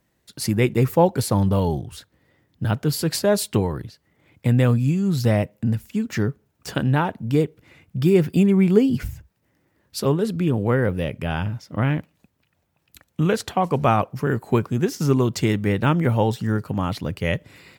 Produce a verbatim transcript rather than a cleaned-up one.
See, they, they focus on those, not the success stories. And they'll use that in the future to not get give any relief. So let's be aware of that, guys. Right. Let's talk about very quickly. This is a little tidbit. I'm your host, Yuri Kamashla Cat.